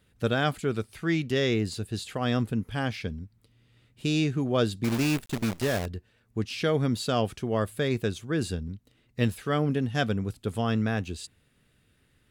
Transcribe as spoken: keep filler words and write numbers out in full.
that after the three days of his triumphant passion, he who was believed to be dead would show himself to our faith as risen, enthroned in heaven with divine majesty.